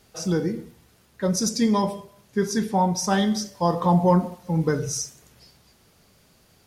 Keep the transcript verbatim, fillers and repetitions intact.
axillary, consisting of thyrsiform cymes or compound umbels.